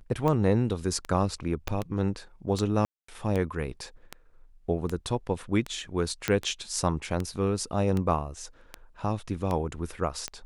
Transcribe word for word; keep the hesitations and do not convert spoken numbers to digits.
At one end of this ghastly apartment was a large fire grate, over the top of which were stretched some transverse iron bars, half devoured with rust.